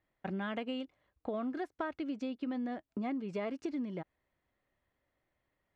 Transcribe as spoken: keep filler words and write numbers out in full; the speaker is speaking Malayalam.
കർണാടകയിൽ കോൺഗ്രസ് പാർട്ടി വിജയിക്കുമെന്ന് ഞാൻ വിചാരിച്ചിരുന്നില്ല.